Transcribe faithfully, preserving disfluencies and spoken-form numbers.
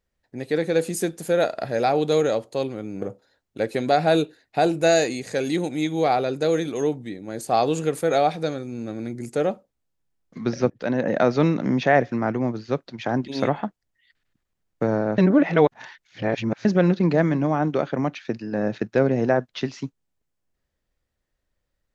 ان كده كده في ست فرق هيلعبوا دوري ابطال من بره. لكن بقى هل هل ده يخليهم يجوا على الدوري الاوروبي ما يصعدوش غير فرقة واحدة من من انجلترا؟ يعني بالظبط، انا اظن مش عارف المعلومه بالظبط، مش عندي مم. بصراحه. ان بقول لو بالنسبه لنوتنجهام ان هو عنده اخر ماتش في ال- في الدوري هيلاعب تشيلسي.